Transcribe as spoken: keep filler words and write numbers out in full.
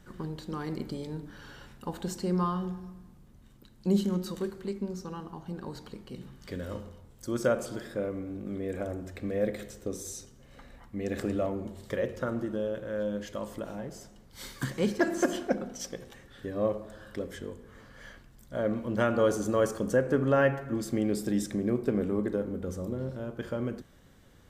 und neuen Ideen auf das Thema nicht nur zurückblicken, sondern auch in Ausblick gehen. Genau. Zusätzlich, ähm, wir haben gemerkt, dass wir ein bisschen lang geredet haben in der äh, Staffel eins. Echt jetzt? Ja, ich glaube schon. Ähm, und haben uns ein neues Konzept überlegt, plus minus dreißig Minuten. Wir schauen, ob wir das hinbekommen.